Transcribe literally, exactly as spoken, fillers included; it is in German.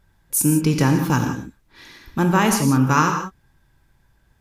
die dann fallen. Man weiß, wo man war,